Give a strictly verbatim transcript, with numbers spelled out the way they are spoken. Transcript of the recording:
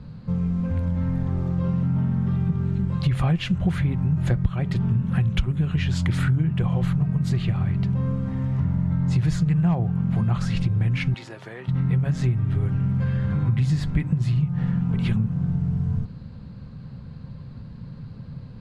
Die falschen Propheten verbreiteten ein trügerisches Gefühl der Hoffnung und Sicherheit. Sie wissen genau, wonach sich die Menschen dieser Welt immer sehnen würden, und dieses bitten sie mit ihrem